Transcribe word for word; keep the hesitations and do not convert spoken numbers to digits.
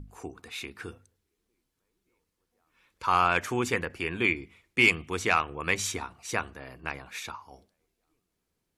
苦的时刻。它出现的频率并不像我们想象的那样少。